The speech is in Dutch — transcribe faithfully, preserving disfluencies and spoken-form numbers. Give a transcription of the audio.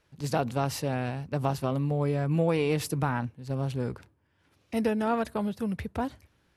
Dus dat was, uh, dat was wel een mooie, mooie eerste baan. Dus dat was leuk. En daarna, wat kwam er toen op je pad?